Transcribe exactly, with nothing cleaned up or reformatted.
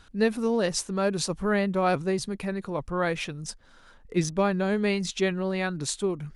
Nevertheless, the modus operandi of these mechanical operations is by no means generally understood.